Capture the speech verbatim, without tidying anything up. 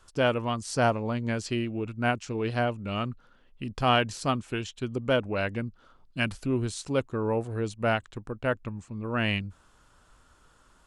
Instead of unsaddling as he would naturally have done, he tied Sunfish to the bed wagon and threw his slicker over his back to protect him from the rain.